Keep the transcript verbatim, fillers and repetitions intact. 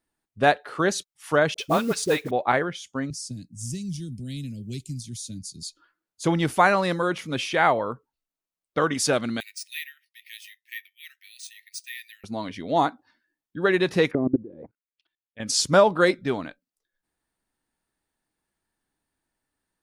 That crisp, fresh, unmistakable Irish Spring scent zings your brain and awakens your senses. So when you finally emerge from the shower, thirty-seven minutes later, because you pay the water bill so you can stay in there as long as you want, you're ready to take on the day and smell great doing it.